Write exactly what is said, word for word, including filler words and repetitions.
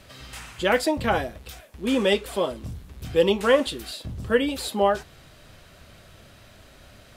Jackson Kayak, we make fun. Bending branches, pretty, smart,